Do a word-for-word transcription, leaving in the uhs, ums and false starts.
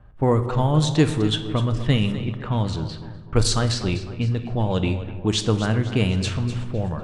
For a cause differs from a thing it causes, precisely in the quality which the latter gains from the former.